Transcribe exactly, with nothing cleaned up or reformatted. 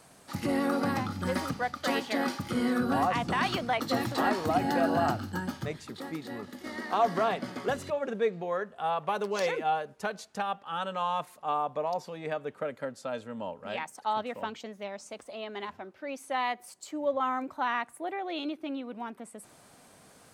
This is Brooke Frazier. Awesome. I thought you'd like this one. I like that a lot. Makes your feet move. All right, let's go over to the big board. Uh, by the way, sure. uh, touch top on and off, uh, but also you have the credit card size remote, right? Yes, all Control. of your functions there, six A M and F M presets, two alarm clocks, literally anything you would want this system.